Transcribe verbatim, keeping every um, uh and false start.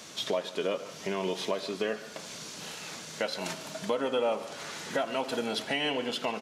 sliced it up, you know, little slices there. Got some butter that I've got melted in this pan. We're just gonna